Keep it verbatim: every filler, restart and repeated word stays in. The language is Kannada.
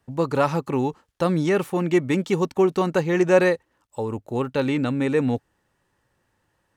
ಒಬ್ಬ ಗ್ರಾಹಕ್ರು ತಮ್ ಇಯರ್ ಫೋನ್ಗೆ ಬೆಂಕಿ ಹೊತ್ಕೊಳ್ತು ಅಂತ ಹೇಳಿದಾರೆ. ಅವ್ರು ಕೋರ್ಟಲ್ಲಿ ನಮ್ಮೇಲೆ ಮೊಕದ್ದಮೆ ಹೂಡ್ತಿದಾರೆ.